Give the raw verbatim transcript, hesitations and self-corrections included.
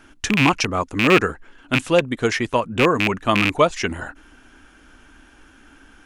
too much about the murder, and fled because she thought Durham would come and question her.